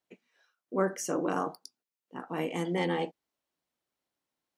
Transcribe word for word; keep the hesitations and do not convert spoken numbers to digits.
work so well that way. And then I